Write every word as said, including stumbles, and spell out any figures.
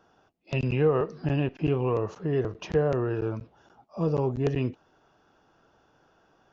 In Europe, many people are afraid of terrorism, although getting